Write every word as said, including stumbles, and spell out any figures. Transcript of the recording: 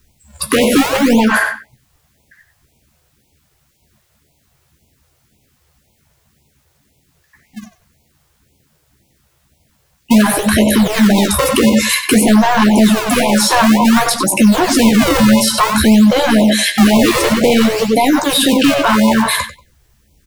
Spécialement. Non, c'est très très bien, mais je trouve que, que ça va t'ajouter un charme au match, parce que moi j'ai vu le match entre Inter, mais oui, j'étais un peu choquée par